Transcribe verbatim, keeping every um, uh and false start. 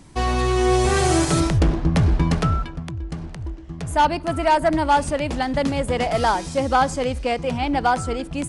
साबिक वज़ीर आज़म नवाज शरीफ लंदन में ज़ेर इलाज। शहबाज शरीफ कहते हैं नवाज शरीफ की